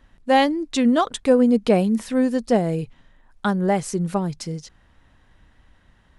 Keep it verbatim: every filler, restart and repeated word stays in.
Then do not go in again through the day, unless invited.